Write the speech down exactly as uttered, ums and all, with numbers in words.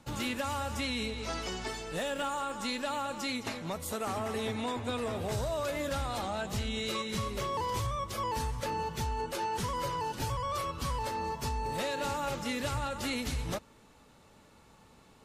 जी राजी हे राजी राजी मत्सराली मोगल होय राजी हे राजी राजी।